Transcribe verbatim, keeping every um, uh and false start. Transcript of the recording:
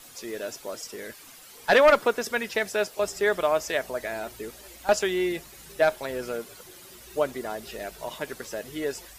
See it S plus tier. I didn't want to put this many champs S plus tier, but honestly, I feel like I have to. Master Yi definitely is a one v nine champ, one hundred percent. He is